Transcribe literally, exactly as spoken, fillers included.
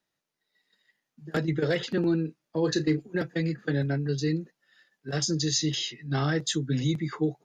Da die Berechnungen außerdem unabhängig voneinander sind, lassen sie sich nahezu beliebig hoch